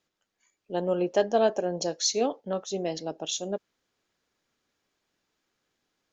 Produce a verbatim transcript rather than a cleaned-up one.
La nul·litat de la transacció no eximeix la persona